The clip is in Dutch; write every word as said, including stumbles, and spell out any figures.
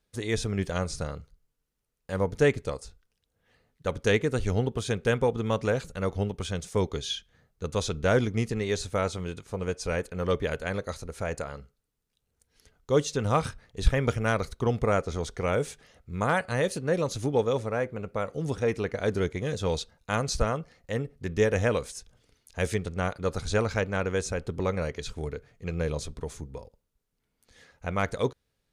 de eerste minuut aanstaan. En wat betekent dat? Dat betekent dat je honderd procent tempo op de mat legt en ook honderd procent focus. Dat was er duidelijk niet in de eerste fase van de wedstrijd en dan loop je uiteindelijk achter de feiten aan. Coach Ten Hag is geen begenadigd kromprater zoals Cruijff, maar hij heeft het Nederlandse voetbal wel verrijkt met een paar onvergetelijke uitdrukkingen, zoals aanstaan en de derde helft. Hij vindt dat, na, dat de gezelligheid na de wedstrijd te belangrijk is geworden in het Nederlandse profvoetbal. Hij maakte ook